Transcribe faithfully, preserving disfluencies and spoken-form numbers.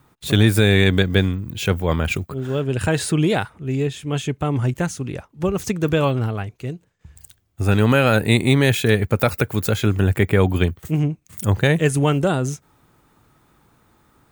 שלי זה בין שבוע מהשוק. ולך יש סוליה, לי יש מה שפעם הייתה סוליה. בוא נפסיק לדבר על נעליים, כן? אז אני אומר, אם יש, פתחת קבוצה של מלקקי אוגרים, אוקיי? As one does.